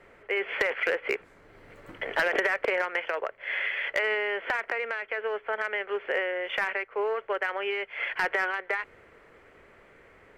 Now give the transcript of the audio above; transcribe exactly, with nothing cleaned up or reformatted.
صفر رسید، البته در تهران مهرآباد. سردترین مرکز استان هم امروز شهر کرد با دمای حداقل ده